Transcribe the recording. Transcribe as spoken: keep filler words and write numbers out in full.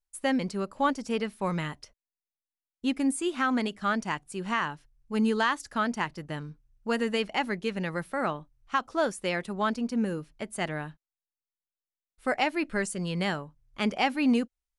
them into a quantitative format. You can see how many contacts you have, when you last contacted them, whether they've ever given a referral, how close they are to wanting to move, et cetera. For every person you know, and every new